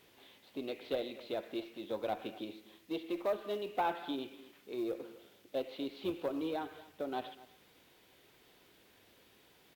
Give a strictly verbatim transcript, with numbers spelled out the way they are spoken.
στην εξέλιξη αυτής της ζωγραφικής. Δυστυχώς δεν υπάρχει έτσι συμφωνία των αρχαίων